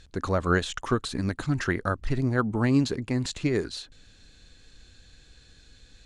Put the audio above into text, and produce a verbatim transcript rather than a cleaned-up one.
The cleverest crooks in the country are pitting their brains against his.